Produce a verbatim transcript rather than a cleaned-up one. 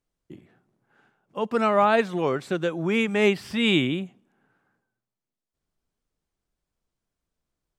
Open our eyes, Lord, so that we may see